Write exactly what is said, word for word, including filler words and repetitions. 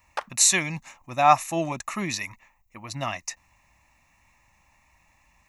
But soon, with our forward cruising, it was night.